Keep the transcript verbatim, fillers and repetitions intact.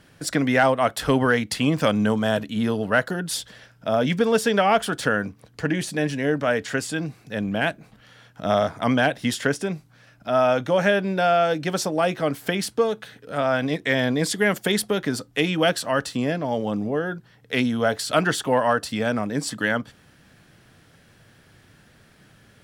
It's going to be out October eighteenth on Nomad Eel Records. Uh, you've been listening to Aux Return, produced and engineered by Tristan and Matt. Uh, I'm Matt. He's Tristan. Uh, go ahead and uh, give us a like on Facebook uh, and, and Instagram. Facebook is A U X R T N, all one word. A U X underscore R T N on Instagram.